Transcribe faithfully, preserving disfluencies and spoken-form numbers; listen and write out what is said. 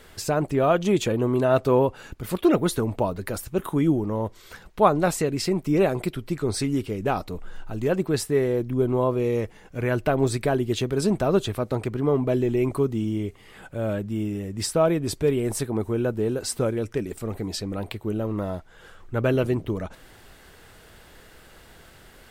Santi oggi ci hai nominato, per fortuna questo è un podcast per cui uno può andarsi a risentire anche tutti i consigli che hai dato. Al di là di queste due nuove realtà musicali che ci hai presentato, ci hai fatto anche prima un bel elenco di, uh, di, di storie e di esperienze come quella del Storia al telefono, che mi sembra anche quella una, una bella avventura.